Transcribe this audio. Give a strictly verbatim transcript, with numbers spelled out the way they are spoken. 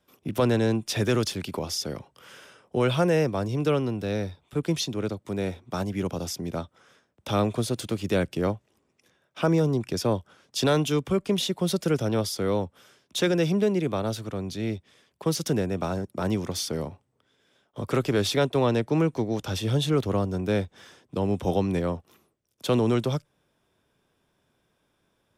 이번에는 제대로 즐기고 왔어요. 올 한 해 많이 힘들었는데 폴킴씨 노래 덕분에 많이 위로받았습니다. 다음 콘서트도 기대할게요. 하미연님께서 지난주 폴킴씨 콘서트를 다녀왔어요. 최근에 힘든 일이 많아서 그런지 콘서트 내내 마, 많이 울었어요. 어, 그렇게 몇 시간 동안의 꿈을 꾸고 다시 현실로 돌아왔는데 너무 버겁네요. 전 오늘도 학